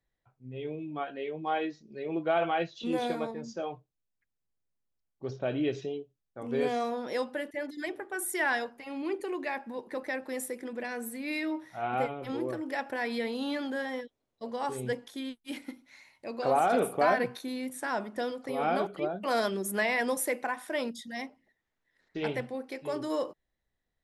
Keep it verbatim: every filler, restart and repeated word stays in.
Nenhum, nenhum, mais, nenhum lugar mais te chama Não, atenção? Gostaria, sim, talvez? não, eu pretendo nem para passear. Eu tenho muito lugar bo- que eu quero conhecer aqui no Brasil, Ah, tenho muito boa. lugar para ir ainda. Eu, eu gosto Sim. daqui, eu gosto de Claro, estar claro, aqui, sabe? Então eu não tenho, não claro, tenho claro. planos, né? Eu não sei para frente, né? Até Sim, porque sim. quando